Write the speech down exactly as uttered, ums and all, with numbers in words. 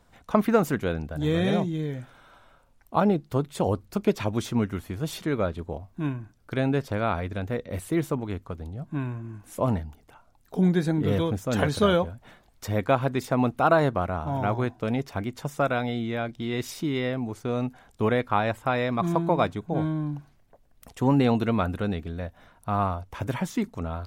컨피던스를 줘야 된다는 예, 거예요. 예. 아니 도대체 어떻게 자부심을 줄 수 있어 시를 가지고. 음. 그랬는데 제가 아이들한테 에세이를 써보게 했거든요. 음. 써냅니다. 공대생들도 예, 잘 써요? 제가 하듯이 한번 따라해봐라 어. 라고 했더니 자기 첫사랑의 이야기에 시에 무슨 노래 가사에 막 음. 섞어가지고 음. 좋은 내용들을 만들어내길래 아 다들 할 수 있구나.